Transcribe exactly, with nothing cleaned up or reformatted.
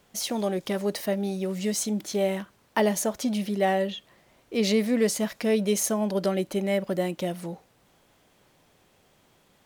dans le caveau de famille, au vieux cimetière, à la sortie du village, et j'ai vu le cercueil descendre dans les ténèbres d'un caveau.